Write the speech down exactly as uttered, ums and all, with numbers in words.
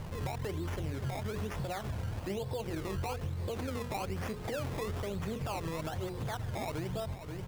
da Polícia Militar registrar o ocorrido. Então, os militares de Conceição de Ipanema em Caparibe